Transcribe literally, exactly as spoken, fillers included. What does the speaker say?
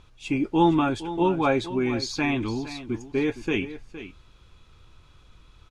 She almost always wears sandals with bare feet.